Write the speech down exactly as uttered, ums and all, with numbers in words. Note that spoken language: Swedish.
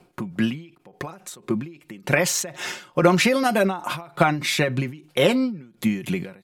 publik på plats och publikt intresse. Och de skillnaderna har kanske blivit ännu tydligare